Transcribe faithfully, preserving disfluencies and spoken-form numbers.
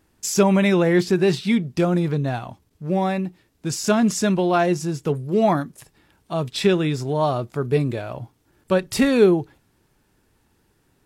So many layers to this, you don't even know. One, the sun symbolizes the warmth of Chili's love for Bingo. But two,